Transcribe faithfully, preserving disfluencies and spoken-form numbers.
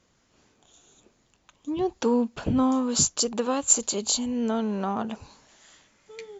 ютуб новости двадцать один ноль ноль